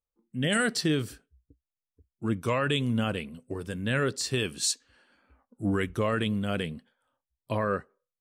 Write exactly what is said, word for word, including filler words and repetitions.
narrative regarding nutting, or the narratives regarding nutting, are